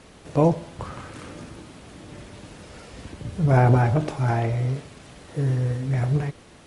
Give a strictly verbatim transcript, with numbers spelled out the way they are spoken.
tốt. Và bài pháp thoại ngày hôm nay